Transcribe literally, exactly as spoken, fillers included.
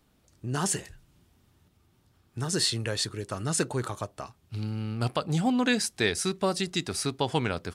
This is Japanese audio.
なぜなぜ信頼してくれた？なぜ声かかった？うーんやっぱ日本のレースってスーパー ジーティー とスーパーフォーミュラって